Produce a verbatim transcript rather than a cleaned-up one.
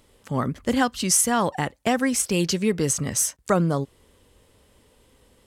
that helps you sell at every stage of your business. From the